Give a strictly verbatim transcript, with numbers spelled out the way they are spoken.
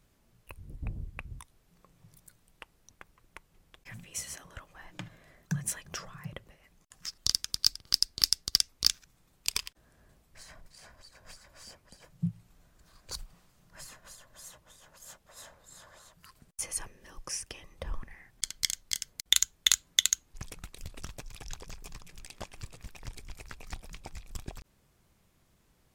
Your face is a little wet. Let's like dry it a bit. This is a Milk Skin toner.